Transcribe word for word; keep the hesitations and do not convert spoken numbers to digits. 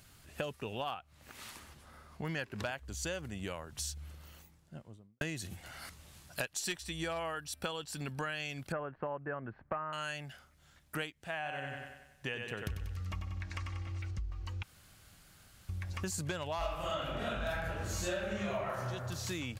helped a lot. We may have to back to seventy yards. That was amazing. At sixty yards, pellets in the brain, pellets all down the spine. Great pattern, dead turkey. This has been a lot of fun. We got back to seventy yards just to see